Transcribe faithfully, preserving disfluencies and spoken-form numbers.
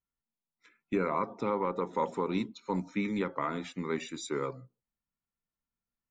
Hirata war der Favorit von vielen japanischen Regisseuren.